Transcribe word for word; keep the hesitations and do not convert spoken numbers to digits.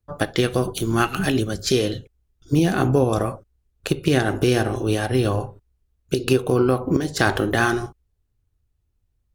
pa tiko i mwaka alip acel mia aboro ki pyera abiro wiya aryo pi giko lok me cato dano.